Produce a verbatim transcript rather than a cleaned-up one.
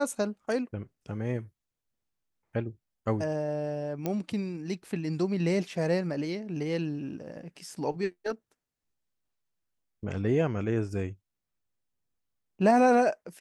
اسهل. حلو. تم- تمام. حلو قوي. آه ممكن ليك في الاندومي اللي هي الشعريه المقليه اللي هي الكيس الابيض. مقليه مقليه ازاي؟ لا لا لا،